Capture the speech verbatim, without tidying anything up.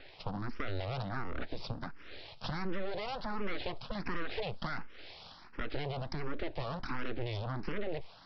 조금 살려요. 이렇게 있습니다. 지난주보다 조금 날씨가 푸릇하실 수 있다. 지난주부터 못했던 가을의 분위기 이번 주는